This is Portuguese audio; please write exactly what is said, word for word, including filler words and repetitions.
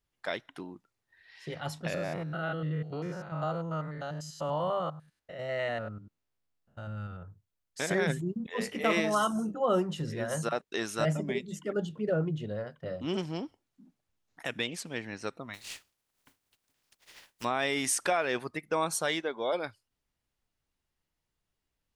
cai tudo. Sim, as pessoas é... que entraram depois acabaram, na verdade, só é, uh, servindo é, os que estavam ex... lá muito antes, né? Exa exatamente. Esse esquema de pirâmide, né? Até. Uhum. É bem isso mesmo, exatamente. Mas, cara, eu vou ter que dar uma saída agora.